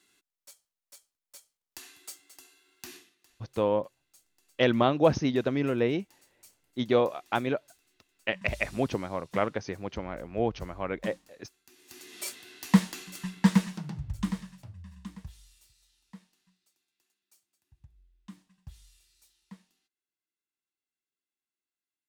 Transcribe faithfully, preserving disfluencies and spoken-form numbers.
Justo el mango así, yo también lo leí y yo, a mí lo, es, es mucho mejor, claro que sí, es mucho, mucho mejor. Es, es,